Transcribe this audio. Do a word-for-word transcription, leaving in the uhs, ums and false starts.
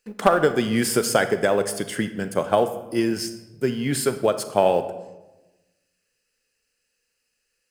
Part of the use of psychedelics to treat mental health is the use of what's called